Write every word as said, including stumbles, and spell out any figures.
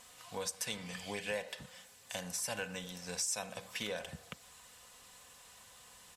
was tinged with red, and suddenly the sun appeared.